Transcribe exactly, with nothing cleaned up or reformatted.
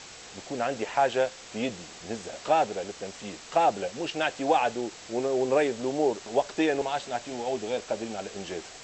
بكون عندي حاجه في يدي نهزها قادره للتنفيذ قابله، مش نعطي وعد ونريض الامور وقتيا وما عادش نعطيو وعود غير قادرين على انجازها.